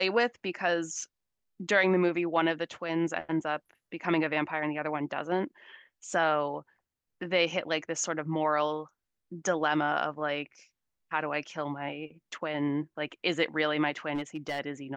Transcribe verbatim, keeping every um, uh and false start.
play with, because during the movie, one of the twins ends up becoming a vampire and the other one doesn't. So they hit like this sort of moral dilemma of like, how do I kill my twin? Like, is it really my twin? Is he dead? Is he